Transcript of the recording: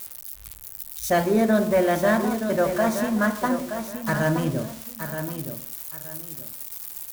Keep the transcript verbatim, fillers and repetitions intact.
Salieron de la nave, pero casi matan a Ramiro. A Ramiro. A Ramiro.